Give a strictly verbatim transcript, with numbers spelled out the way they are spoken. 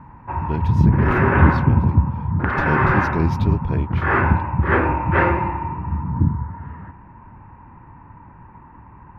Noticing the trainersworthy, returned his gaze to the page.